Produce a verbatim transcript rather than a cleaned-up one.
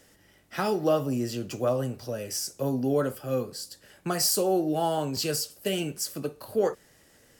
How lovely is your dwelling place, O Lord of hosts! My soul longs, yes, faints for the court.